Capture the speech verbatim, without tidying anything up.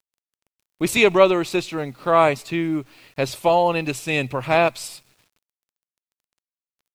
We see a brother or sister in Christ who has fallen into sin, perhaps